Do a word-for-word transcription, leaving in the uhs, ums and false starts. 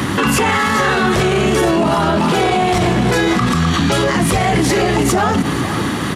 Town needs a walking. I said it's really tough.